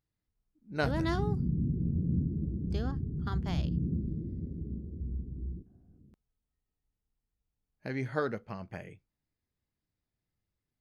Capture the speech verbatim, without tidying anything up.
Nothing. Do I know? Do I? Pompeii. Have you heard of Pompeii?